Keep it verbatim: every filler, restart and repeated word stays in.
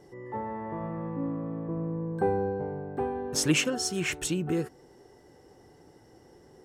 Slyšel jsi již příběh